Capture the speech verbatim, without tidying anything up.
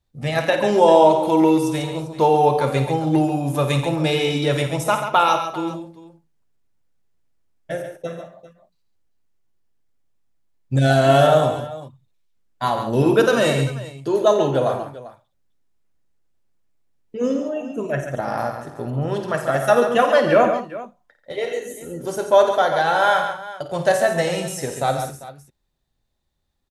Vem até com óculos, vem com touca, vem com luva, vem com meia, vem com sapato. Não, aluga também. Tudo aluga lá. Muito mais prático, muito mais prático. Sabe o que é o melhor? Eles, você pode pagar com antecedência, sabe?